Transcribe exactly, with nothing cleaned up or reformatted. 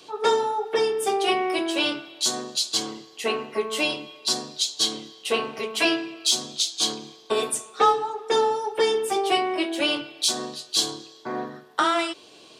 Oh, it's a trick or treat, trick or treat, trick or treat. It's Halloween, it's a trick or treat. I